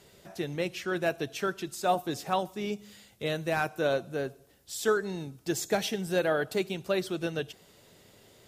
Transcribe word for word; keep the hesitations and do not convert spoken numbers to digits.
and make sure that the church itself is healthy and that the, the certain discussions that are taking place within the church